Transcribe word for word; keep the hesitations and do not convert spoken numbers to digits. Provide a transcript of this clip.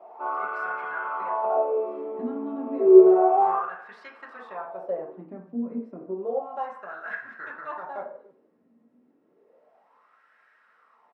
Yxan från en av cheferna. En annan av cheferna gör ett försiktigt försök att säga att han kan få yxan på måndag istället.